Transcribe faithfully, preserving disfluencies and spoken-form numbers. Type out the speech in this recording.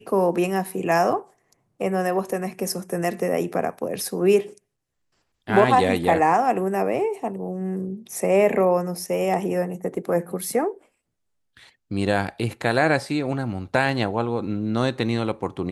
o bien afilado, en donde vos tenés que sostenerte de ahí para poder subir. ¿Vos Ah, has ya, ya. escalado alguna vez algún cerro, no sé, has ido en este tipo de excursión? Mira, escalar así una montaña o algo, no he tenido la oportunidad.